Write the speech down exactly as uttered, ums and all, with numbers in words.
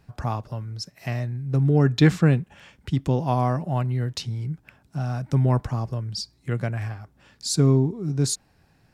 problems. And the more different people are on your team, uh, the more problems you're going to have. So this